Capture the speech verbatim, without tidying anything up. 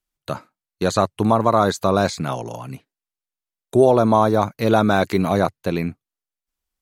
ja sattumanvaraista läsnäoloani. Kuolemaa ja elämääkin ajattelin.